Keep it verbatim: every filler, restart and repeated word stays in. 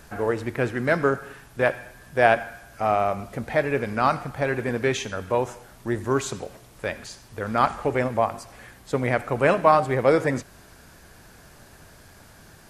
categories, because remember that, that um, competitive and non-competitive inhibition are both reversible things. They're not covalent bonds. So when we have covalent bonds, we have other things.